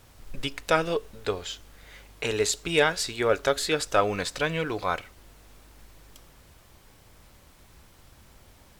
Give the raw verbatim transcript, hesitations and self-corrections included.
Dictado dos. El espía siguió al taxi hasta un extraño lugar.